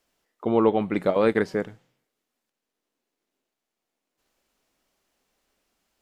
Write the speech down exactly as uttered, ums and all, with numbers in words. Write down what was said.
como lo complicado de crecer.